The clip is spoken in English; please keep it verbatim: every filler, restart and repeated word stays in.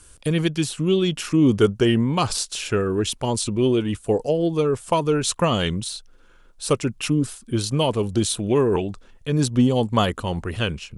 And if it is really true that they must share responsibility for all their father's crimes, such a truth is not of this world and is beyond my comprehension.